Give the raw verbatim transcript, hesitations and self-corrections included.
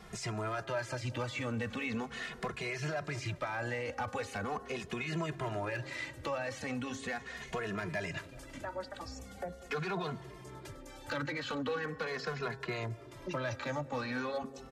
se mueva toda esta situación de turismo, porque esa es la principal eh, apuesta, ¿no? El turismo y promover toda esta industria por el Magdalena. Yo quiero contarte que son dos empresas las que con las que hemos podido